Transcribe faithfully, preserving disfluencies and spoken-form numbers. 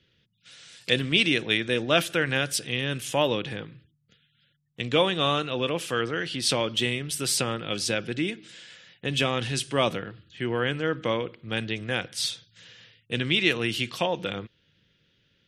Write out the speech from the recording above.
And immediately they left their nets and followed him. And going on a little further, he saw James the son of Zebedee and John his brother, who were in their boat mending nets. And immediately he called them.